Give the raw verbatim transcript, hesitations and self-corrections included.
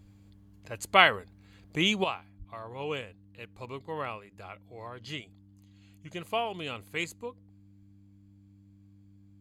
That's Byron, B Y R O N, at public morality dot org. You can follow me on Facebook,